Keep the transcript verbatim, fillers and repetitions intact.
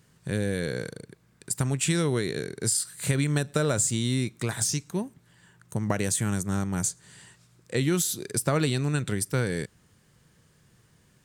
Eh, está muy chido, güey. Es heavy metal así clásico, con variaciones nada más. Ellos, estaba leyendo una entrevista de